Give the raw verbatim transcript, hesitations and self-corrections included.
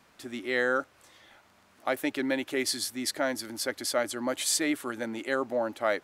to the air. I think in many cases these kinds of insecticides are much safer than the airborne type.